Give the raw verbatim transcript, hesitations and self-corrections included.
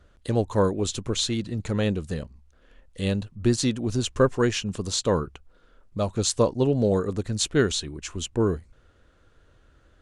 Amilcar was to proceed in command of them, and, busied with his preparation for the start, Malchus thought little more of the conspiracy which was brewing.